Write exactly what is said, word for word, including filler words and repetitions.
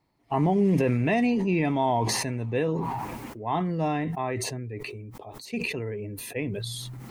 Among the many earmarks in the bill, one line item became particularly infamous.